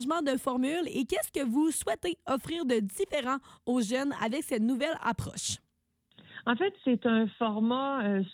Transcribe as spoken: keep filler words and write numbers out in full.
de formule et qu'est-ce que vous souhaitez offrir de différent aux jeunes avec cette nouvelle approche? En fait, c'est un format euh,